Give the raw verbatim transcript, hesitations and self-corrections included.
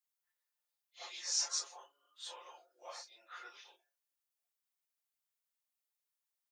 His saxophone solo was incredible.